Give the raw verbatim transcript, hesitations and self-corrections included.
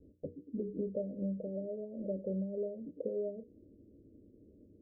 Visita Nicaragua, Guatemala, Cuba.